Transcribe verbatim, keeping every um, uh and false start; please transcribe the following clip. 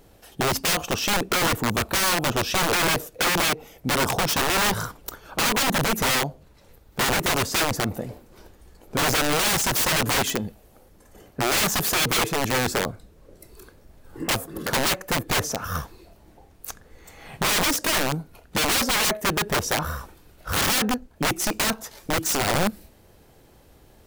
למספר שלושים אלף ובקר, ו-שלושים אלף אלה ברכוש המלך. I'm going to detail, but I think they're saying something. There was a massive celebration, a massive celebration in Jerusalem of collective Pesach. Now this king, they resurrected the Pesach, Chag Yetziat Mitzrayim,